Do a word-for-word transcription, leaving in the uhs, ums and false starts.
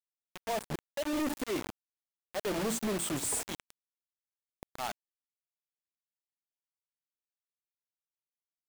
Because the only thing that a Muslim should see